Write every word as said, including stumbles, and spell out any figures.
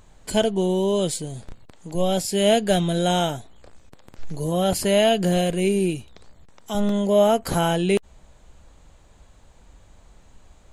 खरगोश, ग से गमला, घ से घड़ी, अंग खाली।